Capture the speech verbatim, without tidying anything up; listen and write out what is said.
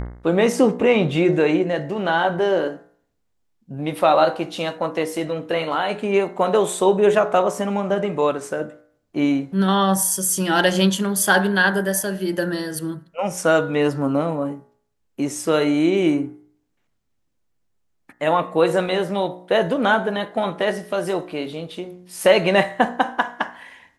Foi meio surpreendido aí, né? Do nada me falaram que tinha acontecido um trem lá e que eu- quando eu soube eu já tava sendo mandado embora, sabe? E Nossa senhora, a gente não sabe nada dessa vida mesmo. não sabe mesmo não, ué. Isso aí é uma coisa mesmo, é do nada, né? Acontece fazer o quê? A gente segue, né?